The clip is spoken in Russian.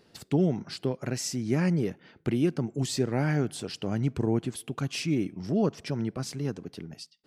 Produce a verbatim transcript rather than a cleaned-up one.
в том, что россияне при этом усираются, что они против стукачей. Вот в чем непоследовательность.